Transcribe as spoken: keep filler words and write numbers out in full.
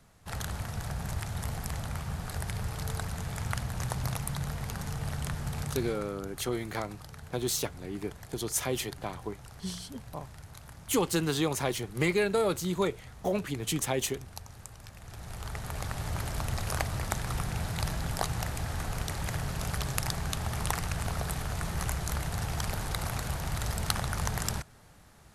这个邱云康他就想了一个叫做猜拳大会，哦，就真的是用猜拳，每个人都有机会公平的去猜拳。